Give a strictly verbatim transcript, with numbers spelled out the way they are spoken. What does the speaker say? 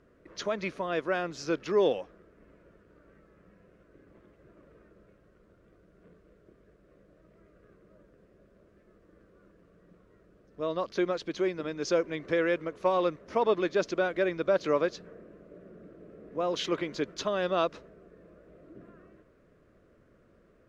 twenty-five rounds is a draw. Well, not too much between them in this opening period. Macfarlane probably just about getting the better of it. Welsh looking to tie him up.